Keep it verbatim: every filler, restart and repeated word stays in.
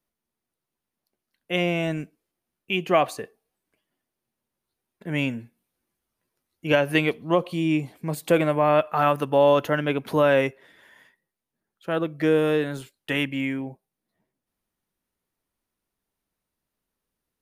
and he drops it. I mean, you got to think of rookie, must have taken the eye off the ball, trying to make a play, trying to look good in his debut.